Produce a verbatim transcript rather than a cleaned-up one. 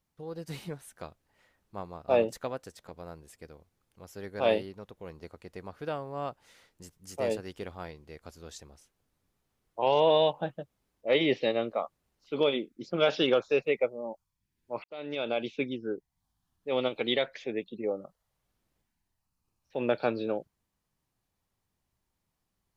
遠出と言いますか、まあまあ、あのはい、近場っちゃ近場なんですけど、まあ、それぐらはい。いのところに出かけて、まあ、普段は自、自転はい。車で行ける範囲で活動してます。ああ、はい。はい。いいですね。なんか、すごい忙しい学生生活の、まあ、負担にはなりすぎず、でもなんかリラックスできるような、そんな感じの